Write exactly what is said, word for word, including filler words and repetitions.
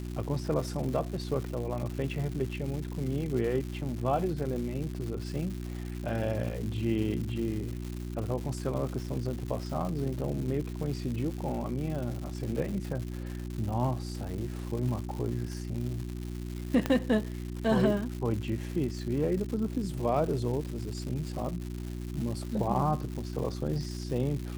a constelação da pessoa que estava lá na frente refletia muito comigo, e aí tinham vários elementos assim, é, de, de... ela estava constelando a questão dos antepassados, então meio que coincidiu com a minha ascendência. Nossa, aí foi uma coisa assim... foi, uhum. foi difícil. E aí depois eu fiz várias outras assim, sabe? Umas quatro uhum. constelações, sempre